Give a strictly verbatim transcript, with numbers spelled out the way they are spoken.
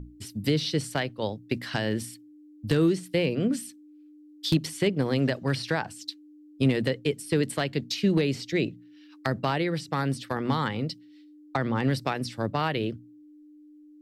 this vicious cycle because those things keep signaling that we're stressed. You know, that it, so it's like a two-way street. Our body responds to our mind. Our mind responds to our body.